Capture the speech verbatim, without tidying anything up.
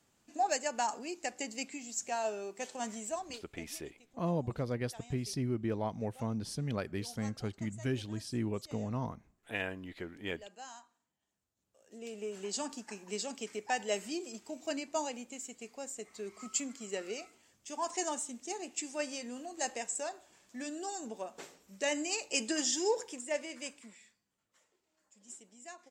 On va dire, bah oui, t'as peut-être vécu jusqu'à euh, quatre-vingt-dix ans, mais... The P C. Oh, because I guess the P C would be a lot more fun to simulate these things because you'd visually see what's going on. And you could, yeah. Là-bas, les, les, les gens qui les gens qui étaient pas de la ville, ils comprenaient pas en réalité c'était quoi cette coutume qu'ils avaient. Tu rentrais dans le cimetière et tu voyais le nom de la personne, le nombre d'années et de jours qu'ils avaient vécu. Tu dis c'est bizarre.